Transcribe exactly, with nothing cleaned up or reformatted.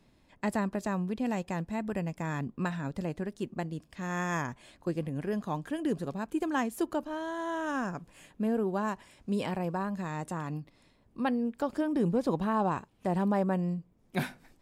อาจารย์ประจำวิทยาลัยการแพทย์บูรณาการมหาวิทยาลัยธุรกิจบัณฑิตค่ะคุยกันถึงเรื่องของเครื่องดื่มสุขภาพที่ทำลายสุขภาพไม่รู้ว่ามีอะไรบ้างคะอาจารย์มันก็เครื่องดื่มเพื่อสุขภาพอะแต่ทำไมมัน